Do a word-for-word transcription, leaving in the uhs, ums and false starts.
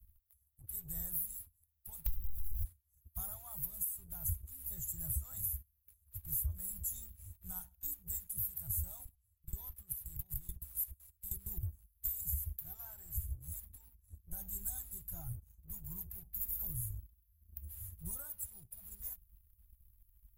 o que deve contribuir para o avanço das investigações, especialmente na identificação de outros envolvidos e no esclarecimento da dinâmica do grupo criminoso. Durante o cumprimento